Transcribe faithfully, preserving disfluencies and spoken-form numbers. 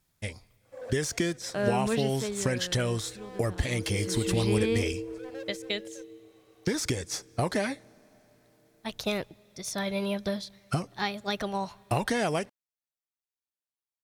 Biscuits, euh, waffles, moi, French euh, toast, or pancakes, which one would it be? Biscuits. Biscuits, okay. I can't decide any of those. Oh. I like them all. Okay, I like